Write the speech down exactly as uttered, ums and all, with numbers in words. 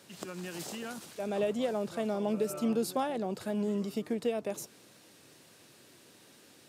Tu vas venir ici, là ? La maladie, elle entraîne un manque d'estime de soi, elle entraîne une difficulté à percevoir.